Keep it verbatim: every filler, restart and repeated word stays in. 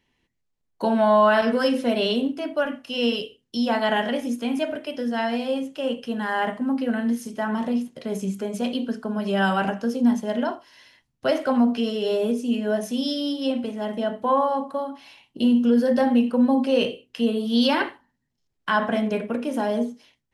como algo diferente porque, y agarrar resistencia porque tú sabes que, que nadar como que uno necesita más res- resistencia y pues como llevaba rato sin hacerlo. Pues como que he decidido así, empezar de a poco, incluso también como que quería aprender porque, ¿sabes?